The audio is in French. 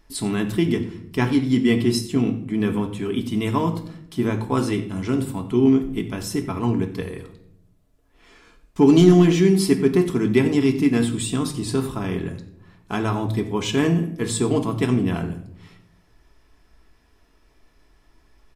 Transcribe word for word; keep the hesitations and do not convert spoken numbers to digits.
son intrigue, car il y est bien question d'une aventure itinérante qui va croiser un jeune fantôme et passer par l'Angleterre. Pour Ninon et June, c'est peut-être le dernier été d'insouciance qui s'offre à elles. À la rentrée prochaine, elles seront en terminale.